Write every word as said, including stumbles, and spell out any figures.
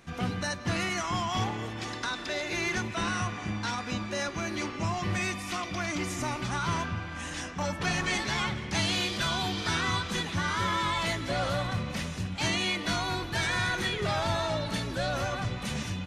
From that day on, I made a vow, I'll be there when you want me, some way, somehow. Oh baby, now ain't no mountain high enough, ain't no valley low enough.